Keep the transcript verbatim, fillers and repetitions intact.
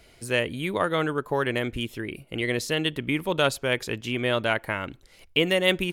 is that you are going to record an M P three, and you're going to send it to beautiful dust specks at gmail dot com. In that M P